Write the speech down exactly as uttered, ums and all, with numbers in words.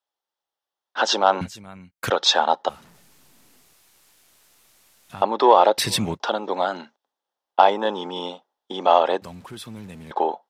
하지만, 하지만 그렇지 않았다. 아무도 알아채지 못하는 동안 아이는 이미 이 마을에 넝쿨 손을 내밀고